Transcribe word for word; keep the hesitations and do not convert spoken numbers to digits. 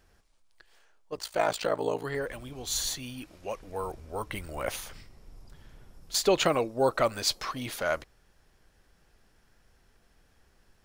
Let's fast travel over here and we will see what we're working with. Still trying to work on this prefab.